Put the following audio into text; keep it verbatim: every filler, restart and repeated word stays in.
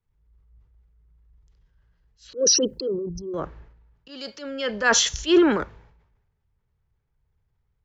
Слушай ты, мудила, или ты мне дашь фильмы,